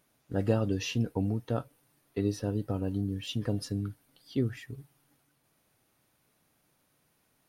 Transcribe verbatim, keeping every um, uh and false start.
La gare de Shin-Ōmuta est desservie par la ligne Shinkansen Kyūshū.